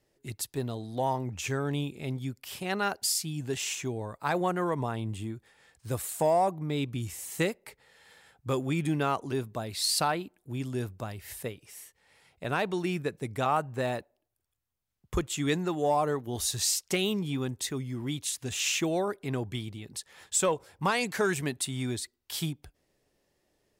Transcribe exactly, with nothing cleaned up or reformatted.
It's been a long journey, and you cannot see the shore. I want to remind you, the fog may be thick, but we do not live by sight, we live by faith. And I believe that the God that puts you in the water will sustain you until you reach the shore in obedience. So my encouragement to you is keep